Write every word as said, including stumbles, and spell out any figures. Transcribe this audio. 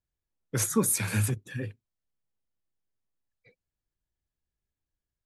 そうっすよね、絶対。